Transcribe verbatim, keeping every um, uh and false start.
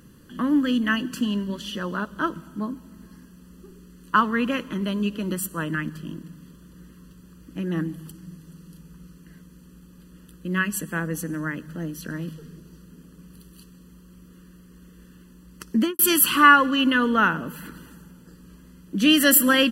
Only nineteen will show up. Oh, well, I'll read it and then you can display nineteen. Amen. Be nice if I was in the right place, right? This is how we know love. Jesus laid